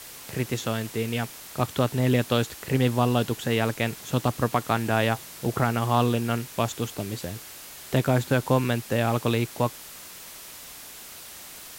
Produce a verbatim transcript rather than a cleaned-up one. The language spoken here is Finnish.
kritisointiin ja kaksituhattaneljätoista Krimin valloituksen jälkeen sotapropagandaa ja Ukrainan hallinnon vastustamiseen. Tekaistuja kommentteja alkoi liikkua